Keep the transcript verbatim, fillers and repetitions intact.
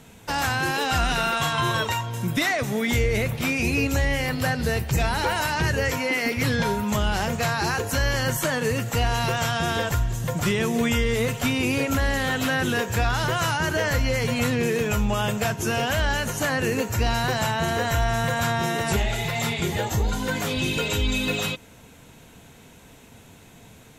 देऊ एकीने ललकार येईल मागाच सरकार देऊ एकीने ललकार येईल मागाच सरकार